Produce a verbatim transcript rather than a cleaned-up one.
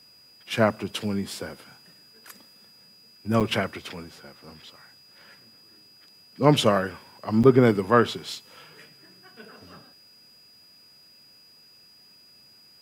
chapter twenty-seven. No, chapter twenty-seven. I'm sorry. No, I'm sorry. I'm looking at the verses.